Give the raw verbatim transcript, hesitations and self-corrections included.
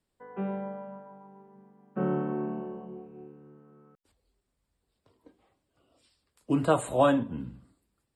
Unter Freunden.